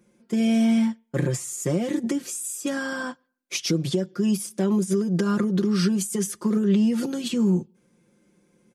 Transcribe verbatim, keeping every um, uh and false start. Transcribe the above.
Те розсердився, щоб якийсь там злидар одружився з королівною?